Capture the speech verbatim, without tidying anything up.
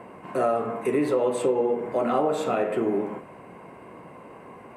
uh, it is also on our side to